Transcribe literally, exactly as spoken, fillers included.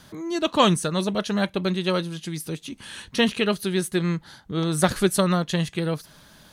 Nie do końca. No zobaczymy, jak to będzie działać w rzeczywistości. Część kierowców jest tym zachwycona, część kierowców